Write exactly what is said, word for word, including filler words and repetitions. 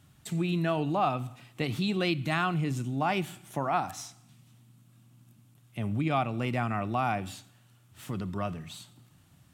we know love, that he laid down his life for us. And we ought to lay down our lives for the brothers.